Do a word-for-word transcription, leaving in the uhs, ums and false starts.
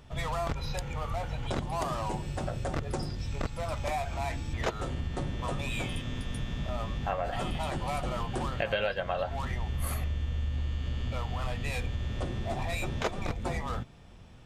I'll be around to send you a message tomorrow. It's, it's been a bad night here for me. Um, ah, vale. I'm kind of glad that I reported la llamada. For you. So when I did, uh, hey, do me a favor.